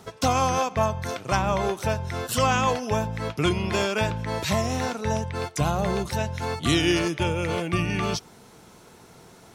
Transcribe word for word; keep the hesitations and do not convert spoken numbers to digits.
Tabak rauchen, klauen, plündern, Perlen tauchen, jeden ist